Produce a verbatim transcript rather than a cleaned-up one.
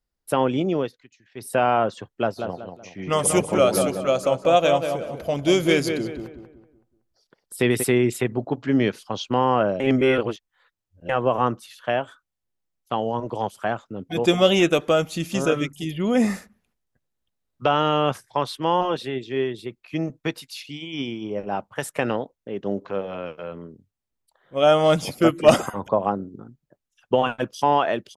Ça en ligne ou est-ce que tu fais ça sur place, genre, genre, tu, Non, tu sur place, sur place. On part et on, fait- on prend deux V S deux. C'est, c'est, c'est beaucoup plus mieux, franchement. Euh, aimer avoir un petit frère, enfin, ou un grand frère, Mais t'es n'importe. marié, t'as pas un petit-fils Euh, avec qui jouer? Ben, franchement, j'ai, j'ai, j'ai qu'une petite fille et elle a presque un an. Et donc, euh, euh, Vraiment, je tu pense pas peux que pas. ce sera encore un. Bon, elle prend, elle